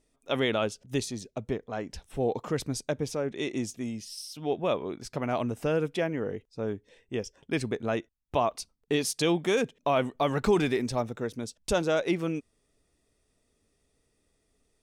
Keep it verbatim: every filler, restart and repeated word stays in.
I realise this is a bit late for a Christmas episode. It is the, well, it's coming out on the third of January. So, yes, a little bit late, but it's still good. I, I recorded it in time for Christmas. Turns out even...